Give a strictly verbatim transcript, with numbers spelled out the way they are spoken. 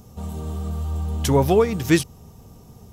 To avoid visual